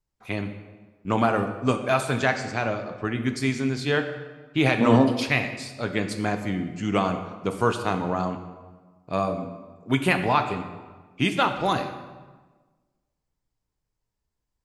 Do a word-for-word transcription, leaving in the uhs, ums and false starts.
Cam, no matter, look, Austin Jackson's had a, a pretty good season this year. He had no mm-hmm. chance against Matthew Judon the first time around. Um, we can't block him. He's not playing.